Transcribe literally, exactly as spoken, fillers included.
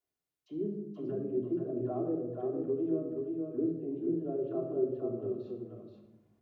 Ziel dieser Kritik an David Ben Gurion löste in Israel Schattern zum aus.